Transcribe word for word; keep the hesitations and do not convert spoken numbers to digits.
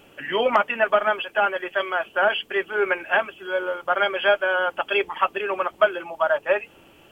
اليوم عطينا البرنامج نتاعنا اللي ثم ستاج بريفو من امس. البرنامج هذا تقريبا محضرينه من قبل المباراه هذه،